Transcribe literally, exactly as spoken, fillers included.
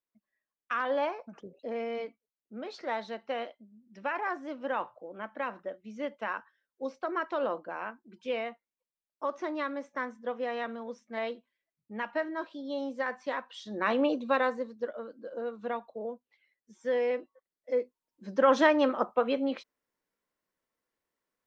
Ale y, myślę, że te dwa razy w roku naprawdę wizyta u stomatologa, gdzie oceniamy stan zdrowia jamy ustnej, na pewno higienizacja przynajmniej dwa razy w, w roku z y, wdrożeniem odpowiednich